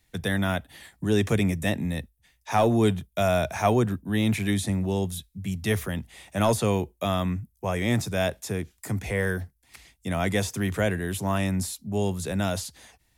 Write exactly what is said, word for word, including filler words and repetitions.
but they're not really putting a dent in it. How would uh, how would reintroducing wolves be different? And also, um, while you answer that, to compare, you know, I guess three predators, lions, wolves, and us.